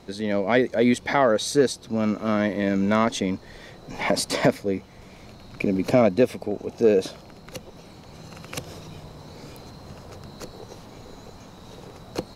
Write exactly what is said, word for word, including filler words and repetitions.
You know, I, I use power assist when I am notching. That's definitely going to be kind of difficult with this.